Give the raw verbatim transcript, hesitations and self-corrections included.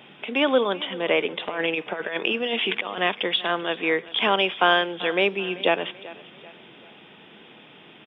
It can be a little intimidating to learn a new program, even if you've gone after some of your county funds or maybe you've done a